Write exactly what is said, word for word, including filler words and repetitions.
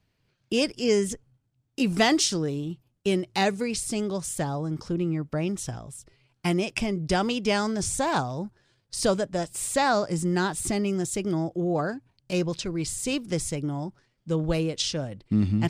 it is eventually in every single cell, including your brain cells, and it can dummy down the cell so that the cell is not sending the signal or able to receive the signal the way it should. Mm-hmm. And